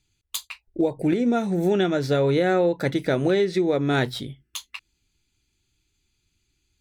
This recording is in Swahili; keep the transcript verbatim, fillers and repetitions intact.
Wakulima huvuna mazao yao katika mwezi wa Machi.